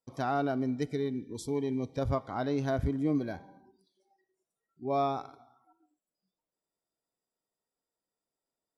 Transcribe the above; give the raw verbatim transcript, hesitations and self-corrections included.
تعالى من ذكر الأصول المتفق عليها في الجملة. و